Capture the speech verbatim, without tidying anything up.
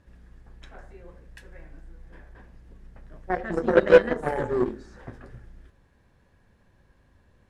Trustee Levanis is there. Trustee Levanis.